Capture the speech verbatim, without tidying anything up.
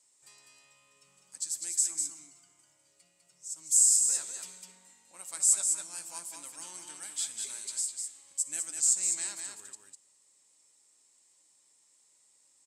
I just make some, some slip. What if I set my life off in the wrong direction and I just, it's never the same afterwards?